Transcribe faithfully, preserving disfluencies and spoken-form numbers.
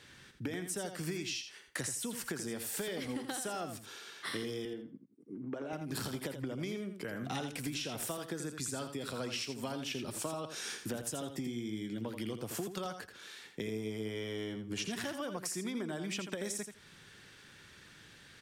באמצע הכביש, כסוף כזה, יפה, מעוצב, חריקת בלמים, על כביש האפר כזה, פיזרתי אחריי שובל של אפר, ועצרתי למרגילות הפוטרק, ושני חבר'ה מקסימים מנהלים שם את העסק,